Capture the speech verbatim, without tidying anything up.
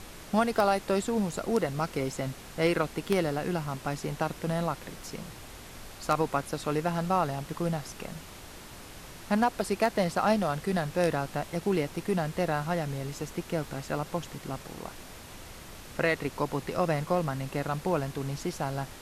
Monika laittoi suuhunsa uuden makeisen ja irrotti kielellä ylähampaisiin tarttuneen lakritsiin. Savupatsas oli vähän vaaleampi kuin äsken. Hän nappasi käteensä ainoan kynän pöydältä ja kuljetti kynän terää hajamielisesti keltaisella postitlapulla. Fredrik koputti oveen kolmannen kerran puolen tunnin sisällä